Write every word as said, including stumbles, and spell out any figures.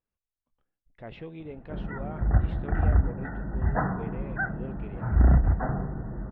Khaxoggiren kasua historiak oroituko du bere krudelkeriagatik.